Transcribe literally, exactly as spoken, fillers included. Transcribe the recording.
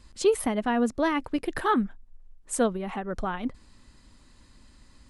She said if I was black we could come, Sylvia had replied.